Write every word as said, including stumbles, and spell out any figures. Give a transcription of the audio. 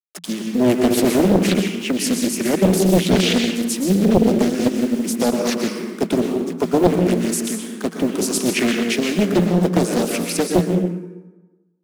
Но это все лучше, чем сидеть рядом с уважающими детьми и роботами и старушкой, которых и поговорить не с кем, как только со случайным человеком, оказавшимся